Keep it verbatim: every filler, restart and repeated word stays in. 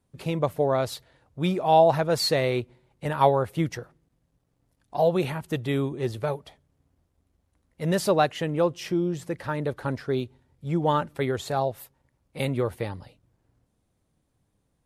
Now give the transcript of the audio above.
who came before us, we all have a say in our future. All we have to do is vote. In this election, you'll choose the kind of country you want for yourself and your family.